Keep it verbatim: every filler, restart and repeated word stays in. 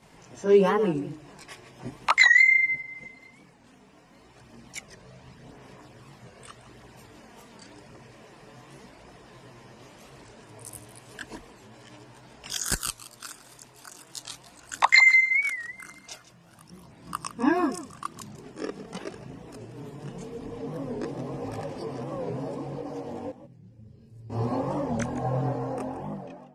So yummy.